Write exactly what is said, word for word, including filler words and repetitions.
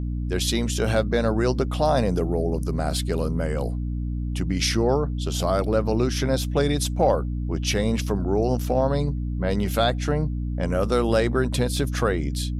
there seems to have been a real decline in the role of the masculine male. To be sure, societal evolution has played its part, with change from rural farming, manufacturing, and other labor-intensive trades.